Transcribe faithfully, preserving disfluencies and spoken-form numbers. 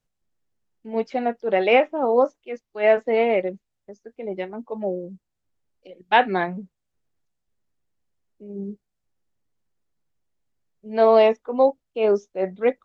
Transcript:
mucha naturaleza, bosques, puede hacer esto que le llaman como el Batman. Mm, No es como que usted